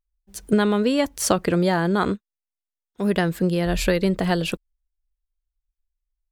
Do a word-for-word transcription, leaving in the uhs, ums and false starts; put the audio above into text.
När man vet saker om hjärnan och hur den fungerar så är det inte heller så